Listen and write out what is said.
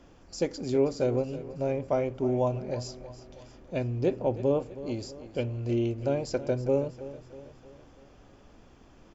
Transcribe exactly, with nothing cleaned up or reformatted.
six zero seven nine five two one S, and date of birth is twenty nine September